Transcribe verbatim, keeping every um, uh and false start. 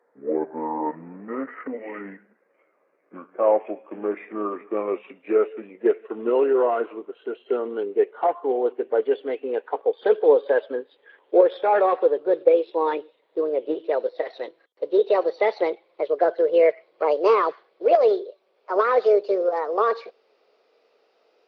whether initially your council commissioner is going to suggest that you get familiarized with the system and get comfortable with it by just making a couple simple assessments, or start off with a good baseline doing a detailed assessment. The detailed assessment, as we'll go through here right now, really allows you to uh, launch